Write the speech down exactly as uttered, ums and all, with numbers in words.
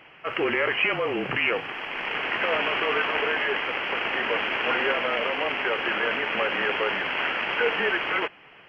Анатолий, Архемову, прием. Да, Анатолий, добрый вечер, спасибо. Ульяна, Роман, Пятый, Леонид, Мария, Борис. девять плюс.